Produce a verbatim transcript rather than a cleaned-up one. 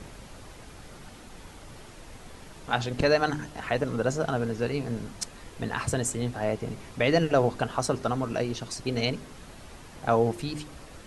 عشان كده دايما حياة المدرسة أنا بالنسبة لي من من أحسن السنين في حياتي يعني، بعيدا لو كان حصل تنمر لأي شخص فينا يعني، أو في في